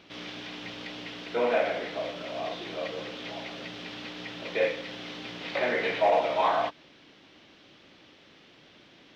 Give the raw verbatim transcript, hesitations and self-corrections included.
Don't have Henry call him, no, I'll see how it goes tomorrow. Okay? Henry can call tomorrow.